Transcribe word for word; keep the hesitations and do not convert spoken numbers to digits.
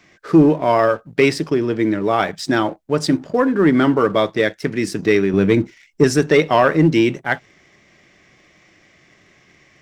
who are basically living their lives. Now, what's important to remember about the activities of daily living is that they are indeed activities